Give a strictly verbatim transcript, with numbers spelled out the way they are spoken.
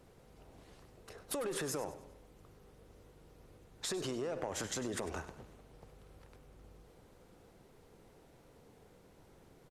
坐立垂手，身体也要保持直立状态。